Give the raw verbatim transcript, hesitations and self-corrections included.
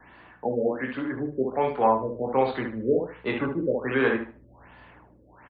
On va juste juste se prendre pour un bon content, ce que je disais, et tout de suite attribuer la